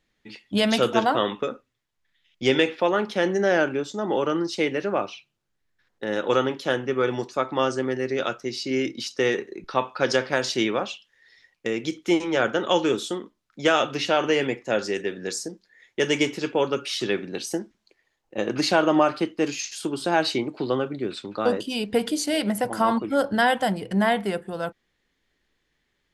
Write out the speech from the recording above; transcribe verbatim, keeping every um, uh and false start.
Yemek Çadır falan? kampı. Yemek falan kendin ayarlıyorsun ama oranın şeyleri var. Ee, oranın kendi böyle mutfak malzemeleri, ateşi, işte kap, kacak her şeyi var. Ee, gittiğin yerden alıyorsun. Ya dışarıda yemek tercih edebilirsin ya da getirip orada pişirebilirsin. Ee, dışarıda marketleri, şu su bu su her şeyini kullanabiliyorsun Çok gayet iyi. Peki şey mesela makul. kampı nereden nerede yapıyorlar?